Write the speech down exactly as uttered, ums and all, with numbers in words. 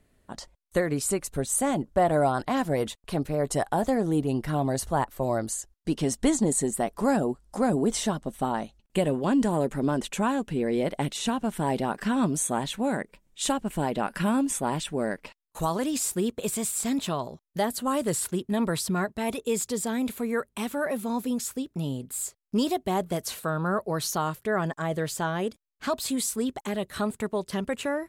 thirty-six percent better on average compared to other leading commerce platforms. Because businesses that grow, grow with Shopify. Get a one dollar per month trial period at shopify.com slash work. Shopify.com slash work. Quality sleep is essential. That's why the Sleep Number Smart Bed is designed for your ever-evolving sleep needs. Need a bed that's firmer or softer on either side? Helps you sleep at a comfortable temperature?